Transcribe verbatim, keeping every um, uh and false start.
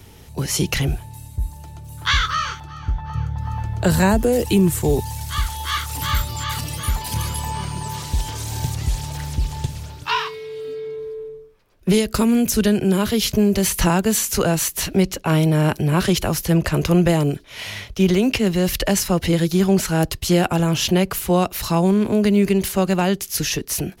og Sikrim. Rabe Info. Wir kommen zu den Nachrichten des Tages, zuerst mit einer Nachricht aus dem Kanton Bern. Die Linke wirft S V P-Regierungsrat Pierre Alain Schnegg vor, Frauen ungenügend vor Gewalt zu schützen.